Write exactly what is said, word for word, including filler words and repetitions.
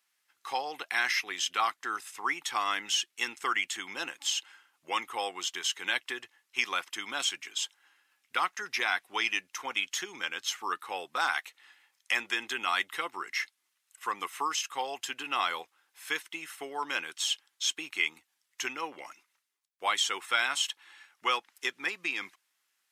called Ashley's doctor three times in thirty-two minutes. One call was disconnected. He left two messages. Doctor Jack waited twenty-two minutes for a call back and then denied coverage. From the first call to denial, fifty-four minutes speaking to no one. Why so fast? Well, it may be important.